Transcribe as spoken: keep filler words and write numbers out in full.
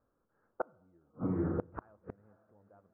Kyle Shanahan stormed out of